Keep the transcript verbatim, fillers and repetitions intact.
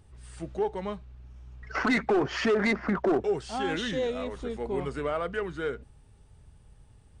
Foucault, comment? Frico, chéri Frico. Oh, chéri. Ah, ah, c'est pas bon, c'est pas la bien, monsieur.